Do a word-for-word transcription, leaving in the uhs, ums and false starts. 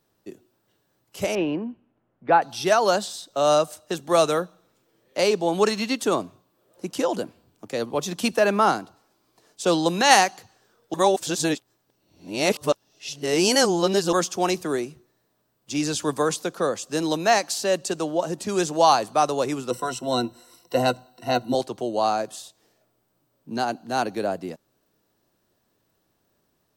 Cain got jealous of his brother Abel, and what did he do to him? He killed him. Okay, I want you to keep that in mind. So Lamech, verse twenty-three, Jesus reversed the curse. Then Lamech said to the to his wives, by the way, he was the first one to have, have multiple wives. Not, not a good idea.